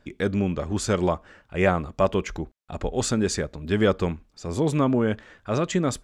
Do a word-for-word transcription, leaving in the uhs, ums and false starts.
Edmunda Husserla a Jána Patočku a po osemdesiatom deviatom sa zoznamuje a začína